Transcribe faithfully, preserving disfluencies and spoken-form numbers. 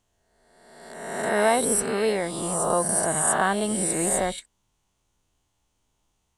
Throughout his career he has focused on expanding his research